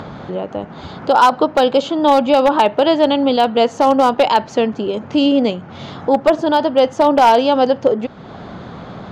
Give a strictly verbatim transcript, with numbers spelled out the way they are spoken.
जाता है। तो आपको परकशन नोट जो है वो हाइपर रेजोनेंट मिला, ब्रेथ साउंड वहाँ पे एब्सेंट थी थी ही नहीं। ऊपर सुना तो ब्रेथ साउंड आ रही है, मतलब